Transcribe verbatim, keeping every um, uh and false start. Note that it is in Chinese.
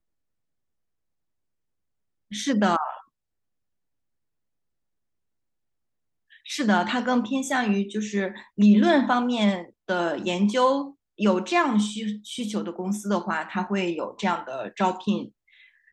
是的，是的，它更偏向于就是理论方面的研究，有这样需需求的公司的话，它会有这样的招聘。